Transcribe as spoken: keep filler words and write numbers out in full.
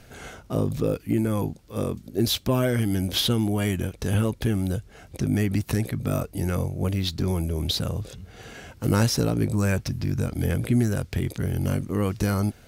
of uh, you know, uh, inspire him in some way to, to help him to, to maybe think about, you know, what he's doing to himself. And I said, I'll be glad to do that, ma'am. Give me that paper. And I wrote down